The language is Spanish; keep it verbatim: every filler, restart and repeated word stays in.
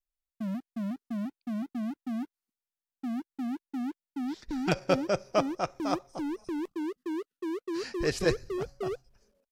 Este...